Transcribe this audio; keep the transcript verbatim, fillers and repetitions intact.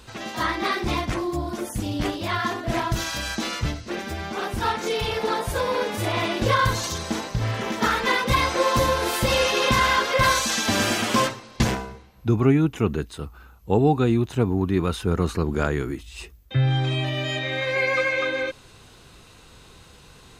Banane, busy, jak brosz. Odskoczyło słońce już. Banane, busy, jak brosz. Dobro jutro, deco. Ovoga jutra budi vas Veroslav Gajović.